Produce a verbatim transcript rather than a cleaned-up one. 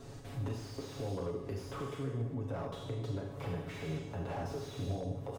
This swallow is twittering without internet connection and has a swarm of